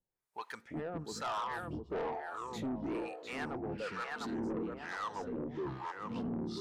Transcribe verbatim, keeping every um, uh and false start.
will compare himself to the animal that represents the animal.